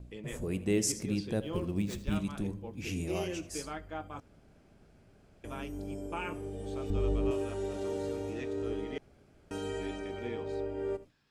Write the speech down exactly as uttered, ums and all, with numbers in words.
foi descrita pelo espírito Geórgios.